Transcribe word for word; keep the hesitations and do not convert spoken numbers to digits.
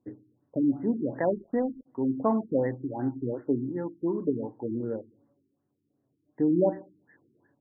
Thần trước và cái chết cũng không thể giảm thiểu tình yêu cứu độ của người. Thứ nhất,